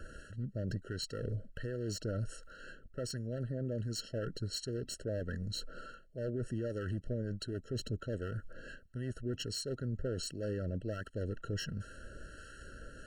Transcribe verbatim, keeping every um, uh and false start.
Monte Cristo, pale as death, pressing one hand on his heart to still its throbbings, while with the other he pointed to a crystal cover, beneath which a silken purse lay on a black velvet cushion.